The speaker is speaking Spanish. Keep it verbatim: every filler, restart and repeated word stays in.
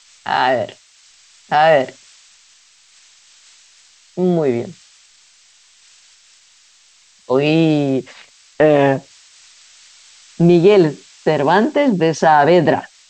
A ver, a ver. Muy bien. Uy, eh, Miguel Cervantes de Saavedra.